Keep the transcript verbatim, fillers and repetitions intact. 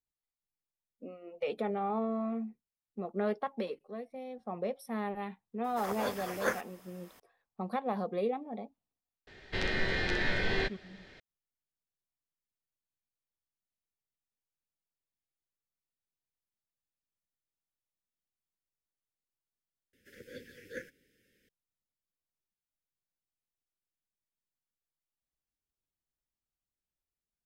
ừm, để cho nó một nơi tách biệt với cái phòng bếp xa ra, nó ở ngay gần bên cạnh phòng khách là hợp lý lắm rồi đấy. Ừ.